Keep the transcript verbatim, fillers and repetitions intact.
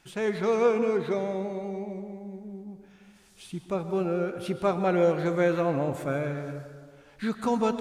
Ces jeunes gens, si par bonheur, si par malheur je vais en enfer, je combattrai